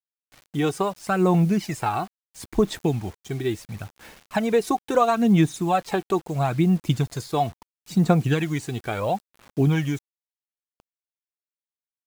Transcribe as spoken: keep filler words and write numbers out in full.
이어서 살롱드 시사, 스포츠본부 준비되어 있습니다. 한 입에 쏙 들어가는 뉴스와 찰떡궁합인 디저트송 신청 기다리고 있으니까요. 오늘 뉴스